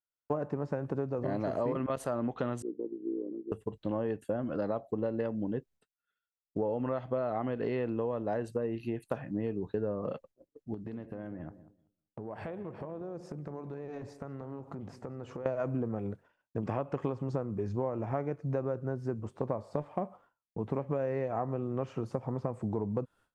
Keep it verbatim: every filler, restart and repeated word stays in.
وقت مثلا انت تقدر يعني تنشر اول فيه. مثلا ممكن انزل بابجي وانزل فورتنايت، فاهم؟ الالعاب كلها اللي هي ام نت، واقوم رايح بقى عامل ايه اللي هو اللي عايز بقى يجي يفتح ايميل وكده، والدنيا تمام يعني. هو حلو الحوار ده، بس انت برضه ايه، استنى، ممكن تستنى شوية قبل ما ال- الامتحانات تخلص مثلا بأسبوع ولا حاجة، تبدأ بقى تنزل بوستات على الصفحة، وتروح بقى ايه عامل نشر الصفحة مثلا في الجروبات